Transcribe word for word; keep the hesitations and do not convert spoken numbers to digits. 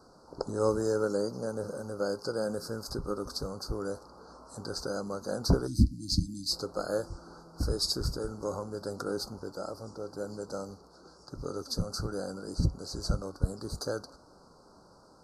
Ja, wir überlegen, eine, eine weitere, eine fünfte Produktionsschule in der Steiermark einzurichten. Wir sind jetzt dabei, festzustellen, wo haben wir den größten Bedarf, und dort werden wir dann die Produktionsschule einrichten. Das ist eine Notwendigkeit.